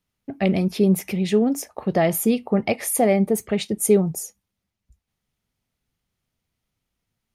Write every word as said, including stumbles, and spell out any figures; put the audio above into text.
ein entgins Grischuns co dai si cun excellentas prestaziuns.